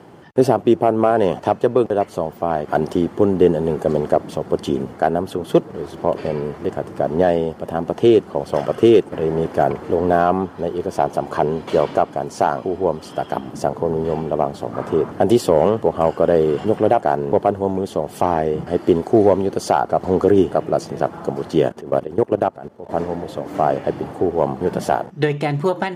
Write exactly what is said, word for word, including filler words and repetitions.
ในสามปีผ่านมาเนี่ยทัพจะเบิ่งระดับสองฝ่ายอันที่พ้นเด่นอันหนึ่งก็เป็นกับสปป.จีนการนำสูงสุดโดยเฉพาะเป็นเลขาธิการใหญ่ประธานประเทศของสองประเทศได้มีการลงนามในเอกสารสำคัญเกี่ยวกับการสร้างผู้ร่วมชะตากรรมสังคมนิยมระหว่างสองประเทศอันที่สองพวกเราก็ได้ยกระดับการพัวพันร่วมมือสองฝ่ายให้เป็นคู่ร่วมยุทธศาสตร์กับฮังการีกับรัฐสันนิบาตกัมพูชาถือว่าได้ยกระดับการพัวพันร่วมมือสองฝ่ายให้เป็นคู่ร่วมยุทธศาสตร์โดยการพัวพัน